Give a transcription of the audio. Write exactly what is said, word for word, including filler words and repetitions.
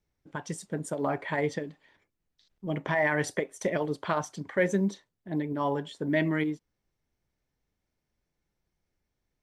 participants are located. I want to pay our respects to elders past and present and acknowledge the memories